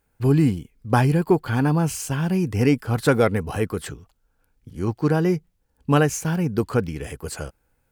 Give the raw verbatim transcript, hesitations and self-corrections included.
भोलि बाहिरको खानामा साह्रै धेरै खर्च गर्ने भएको छु, यो कुराले मलाई साह्रै दुःख दिइरहेको छ।